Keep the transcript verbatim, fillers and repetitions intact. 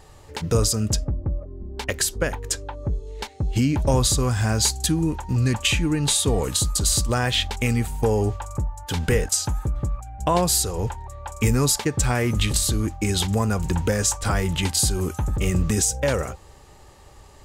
doesn't expect. He also has two nurturing swords to slash any foe to bits. Also, Inosuke Taijutsu is one of the best taijutsu in this era.